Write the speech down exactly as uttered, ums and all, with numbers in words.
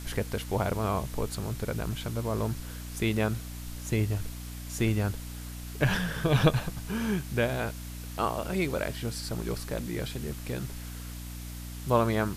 És kettes pohár van a polcomon, töredelmesen bevallom. Szégyen, szégyen, szégyen. De a Jégvarázs is azt hiszem, hogy Oscar díjas egyébként. Valamilyen